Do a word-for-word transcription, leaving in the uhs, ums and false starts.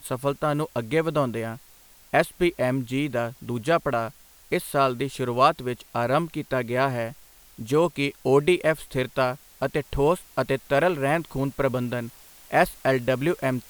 ਸਫ਼ਲਤਾ ਨੂੰ ਅੱਗੇ ਵਧਾਉਂਦਿਆਂ, ਐੱਸ ਪੀ ਐੱਮ ਜੀ ਦਾ ਦੂਜਾ ਪੜਾਅ ਇਸ ਸਾਲ ਦੀ ਸ਼ੁਰੂਆਤ ਵਿੱਚ ਆਰੰਭ ਕੀਤਾ ਗਿਆ ਹੈ, ਜੋ ਕਿ ਓ ਡੀ ਐੱਫ ਸਥਿਰਤਾ ਅਤੇ ਠੋਸ ਅਤੇ ਤਰਲ ਰਹਿੰਦ ਖੂੰਹਦ ਪ੍ਰਬੰਧਨ ਐੱਸ ਐੱਲ ਡਬਲਿਊ ਐੱਮ